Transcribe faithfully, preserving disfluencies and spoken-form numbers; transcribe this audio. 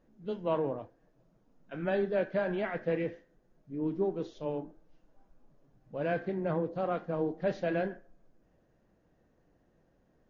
بالضرورة. أما إذا كان يعترف بوجوب الصوم ولكنه تركه كسلا